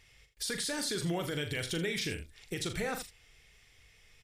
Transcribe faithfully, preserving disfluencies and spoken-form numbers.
Success is more than a destination. It's a path